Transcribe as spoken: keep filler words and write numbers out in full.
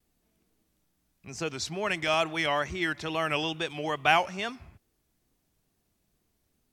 And so this morning, God, we are here to learn a little bit more about Him.